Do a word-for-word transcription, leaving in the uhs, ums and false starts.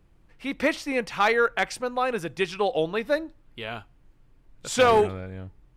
He pitched the entire X-Men line as a digital-only thing? Yeah. That's so, that, yeah.